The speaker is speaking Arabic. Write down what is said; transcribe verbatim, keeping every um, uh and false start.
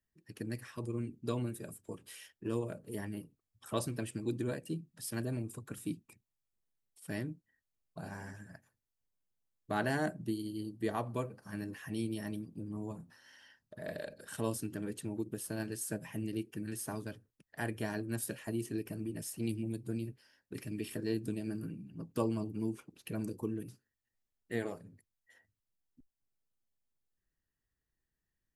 لكنك حاضر دوما في افكاري. اللي هو يعني خلاص انت مش موجود دلوقتي، بس انا دايما بفكر فيك. فاهم؟ آه، بعدها بي بيعبر عن الحنين، يعني ان هو آه خلاص انت ما بقتش موجود، بس انا لسه بحن ليك، انا لسه عاوز أر- ارجع لنفس الحديث اللي كان بينسيني هموم الدنيا، اللي كان بيخلي الدنيا من من الضلمه للنور، الكلام ده كله يعني. ايه رايك؟